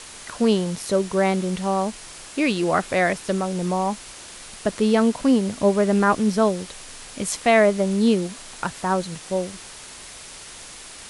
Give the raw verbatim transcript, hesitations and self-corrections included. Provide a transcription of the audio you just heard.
Queen, so grand and tall, here you are fairest among them all. But the young queen over the mountains old is fairer than you a thousandfold.